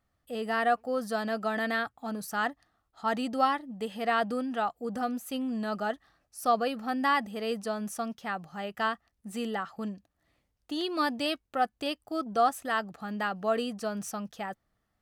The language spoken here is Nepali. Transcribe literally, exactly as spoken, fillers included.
एघारको जनगणनाअनुसार हरिद्वार, देहरादुन र उधमसिंह नगर सबैभन्दा धेरै जनसङ्ख्या भएका जिल्ला हुन्, तीमध्ये प्रत्येकको दस लाखभन्दा बढी जनसङ्ख्या छ।